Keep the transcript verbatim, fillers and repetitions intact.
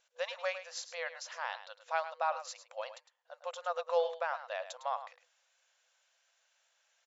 Then he waved the spear in his hand and found the balancing point and put another gold band there to mark it.